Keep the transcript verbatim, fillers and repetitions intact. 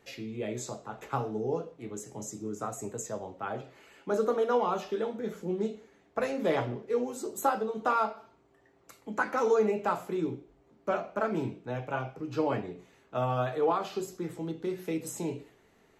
E aí só tá calor e você conseguir usar, sinta-se à vontade. Mas eu também não acho que ele é um perfume para inverno. Eu uso, sabe, não tá, não tá calor e nem tá frio pra, pra mim, né, pra, pro Johnny. Uh, eu acho esse perfume perfeito, assim,